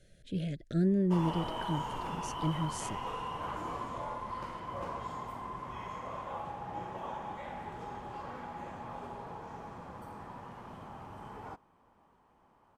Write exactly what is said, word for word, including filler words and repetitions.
She had unlimited confidence in herself.